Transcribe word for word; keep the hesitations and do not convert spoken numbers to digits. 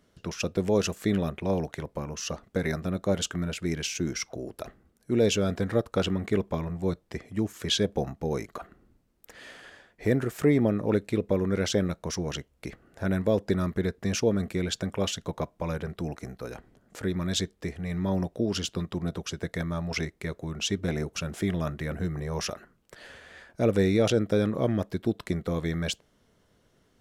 tuossa The Voice of Finland -laulukilpailussa perjantaina kahdeskymmenesviides syyskuuta. Yleisöäänten ratkaiseman kilpailun voitti Juffi Sepon poika. Henry Freeman oli kilpailun eräs ennakkosuosikki. Hänen valttinaan pidettiin suomenkielisten klassikkokappaleiden tulkintoja. Freeman esitti niin Mauno Kuusiston tunnetuksi tekemää musiikkia kuin Sibeliuksen Finlandian hymniosan. L V I-asentajan ammattitutkintoa viimeistä